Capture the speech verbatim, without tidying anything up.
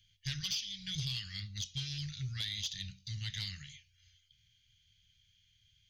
Hiroshi Nohara was born and raised in Omagari.